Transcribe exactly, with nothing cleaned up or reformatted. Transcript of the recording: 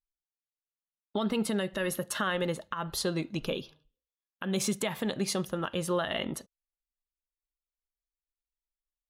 One thing to note though is the timing is absolutely key. And this is definitely something that is learned.